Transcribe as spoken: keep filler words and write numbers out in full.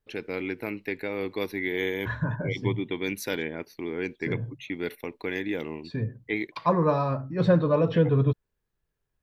Cioè, tra le tante ca- cose che avrei Sì, potuto pensare, assolutamente sì, Cappuccì per Falconeria non... sì. E Allora, io sento dall'accento che tu